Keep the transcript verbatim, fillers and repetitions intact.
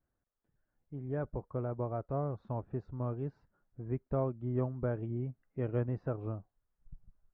Il y a pour collaborateurs son fils Maurice, Victor-Guillaume Barrier et René Sergent.